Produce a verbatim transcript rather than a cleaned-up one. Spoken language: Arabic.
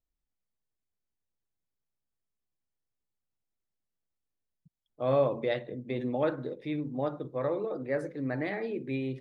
اه بيعت... بالمواد، في مواد في الفراوله جهازك المناعي